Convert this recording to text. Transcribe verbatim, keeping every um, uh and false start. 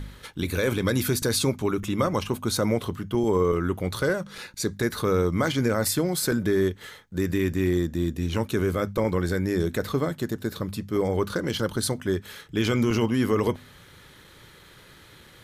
les grèves, les manifestations pour le climat, moi je trouve que ça montre plutôt euh, le contraire. C'est peut-être euh, ma génération, celle des des, des des des des gens qui avaient vingt ans dans les années quatre-vingts, qui étaient peut-être un petit peu en retrait, mais j'ai l'impression que les les jeunes d'aujourd'hui veulent